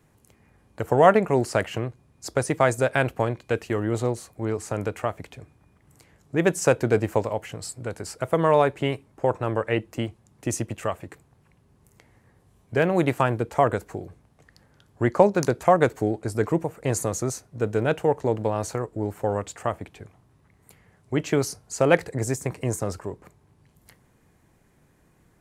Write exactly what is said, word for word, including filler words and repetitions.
The forwarding rules section specifies the endpoint that your users will send the traffic to. Leave it set to the default options, that is ephemeral I P, port number eighty, T C P traffic. Then we define the target pool. Recall that the target pool is the group of instances that the network load balancer will forward traffic to. We choose Select Existing Instance Group.